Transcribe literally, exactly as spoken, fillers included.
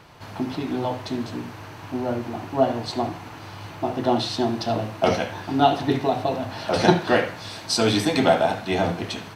completely locked into the road like, rails, like like the guys you see on the telly. Okay. And that's the people I follow. Okay, great. So as you think about that, do you have a picture?